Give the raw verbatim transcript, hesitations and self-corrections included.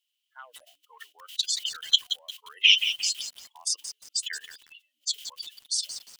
How then go to work to secure its cooperation? Possible exterior pins or to himself.